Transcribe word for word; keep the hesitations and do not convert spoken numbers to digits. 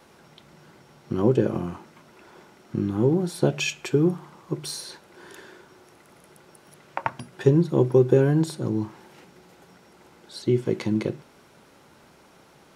No, there are no such two oops, pins or ball bearings. I will see if I can get